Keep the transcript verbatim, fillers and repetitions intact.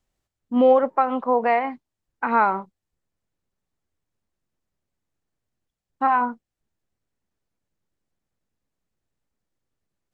मोर पंख हो गए। हाँ। हाँ।